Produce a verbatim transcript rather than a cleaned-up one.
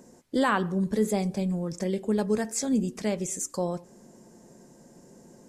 L'album presenta inoltre le collaborazioni di Travis Scott.